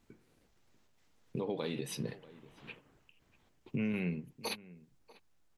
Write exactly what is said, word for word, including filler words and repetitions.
の方がいいですね。うん。